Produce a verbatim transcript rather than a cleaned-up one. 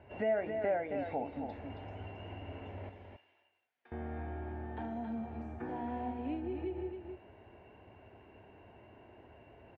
Very, very important.